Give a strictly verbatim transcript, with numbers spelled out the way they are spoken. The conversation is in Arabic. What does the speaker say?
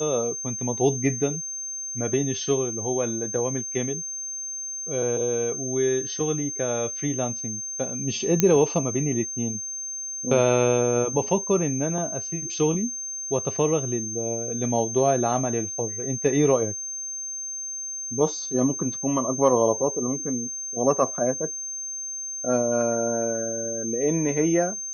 كنت مضغوط جدا ما بين الشغل اللي هو الدوام الكامل آه، وشغلي كفريلانسنج، فمش قادر اوفق ما بين الاتنين. مم. فبفكر ان انا اسيب شغلي واتفرغ لل- لموضوع العمل الحر. انت ايه رأيك؟ بص، هي ممكن تكون من اكبر الغلطات اللي ممكن تغلطها في حياتك، آه لان هي